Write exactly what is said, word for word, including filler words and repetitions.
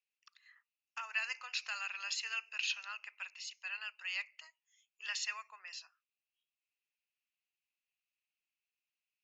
Haurà de constar la relació del personal que participarà en el projecte i la seva comesa.